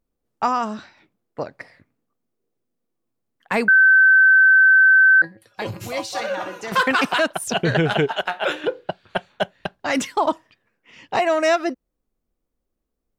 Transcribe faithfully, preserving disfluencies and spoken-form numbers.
Ah, uh, look. I I wish I had a different answer. I don't I don't have a